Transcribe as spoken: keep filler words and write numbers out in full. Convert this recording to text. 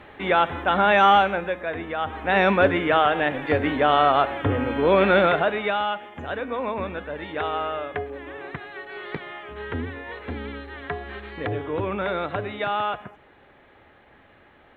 तहाँ आनंद करिया न मरिया न जरिया गुण हरिया सरगुण तरिया निर्गुण हरिया